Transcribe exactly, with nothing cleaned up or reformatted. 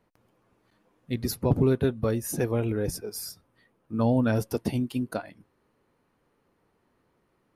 It is populated by several races, known as the Thinking Kind.